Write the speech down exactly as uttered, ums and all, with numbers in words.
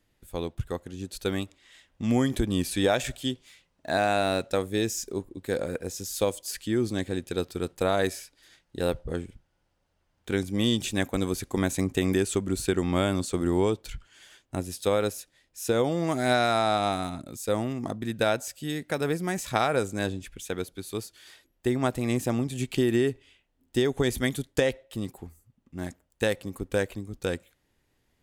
falou, porque eu acredito também muito nisso. E acho que uh, talvez o, o que, essas soft skills, né, que a literatura traz e ela transmite, né, quando você começa a entender sobre o ser humano, sobre o outro, nas histórias, são, uh, são habilidades que cada vez mais raras, né? A gente percebe, as pessoas têm uma tendência muito de querer ter o conhecimento técnico, né? Técnico, técnico, técnico.